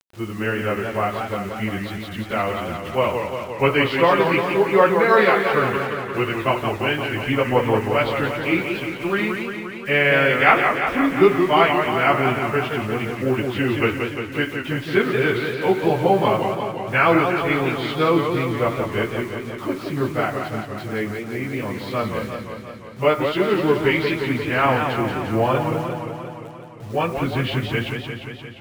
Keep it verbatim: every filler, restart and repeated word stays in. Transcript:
The Marriott class is undefeated since two thousand twelve. But they started the Courtyard Marriott tournament with a couple of wins. They beat up on Northwestern eight to three. And got a pretty good fight from Abilene Christian winning four to two. But, but, but consider this, Oklahoma, now with Taylor Snow dinged up a bit, we could see her back today, maybe on Sunday. But the Sooners were basically down to one, one position.